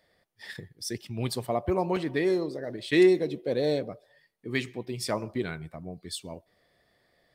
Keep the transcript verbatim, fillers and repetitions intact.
Eu sei que muitos vão falar, pelo amor de Deus, H B, chega de pereba. Eu vejo potencial no Pirani, tá bom, pessoal?